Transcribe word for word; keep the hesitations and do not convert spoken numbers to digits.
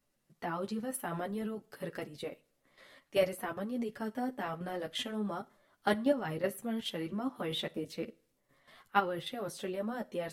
તાવ જેવા સામાન્ય રોગ ઘર કરી જાય, ત્યારે સામાન્ય દેખાતા તાવના લક્ષણોમાં અન્ય વાયરસ પણ શરીરમાં હોઈ શકે છે. આ વર્ષે ઓસ્ટ્રેલિયામાં અત્યાર